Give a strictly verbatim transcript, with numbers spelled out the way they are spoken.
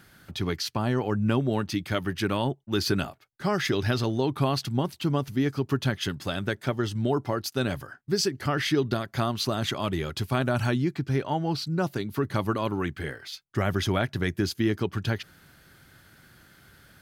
To expire or no warranty coverage at all? Listen up. CarShield has a low-cost month-to-month vehicle protection plan that covers more parts than ever. Visit carshield.com slash audio to find out how you could pay almost nothing for covered auto repairs. Drivers who activate this vehicle protection...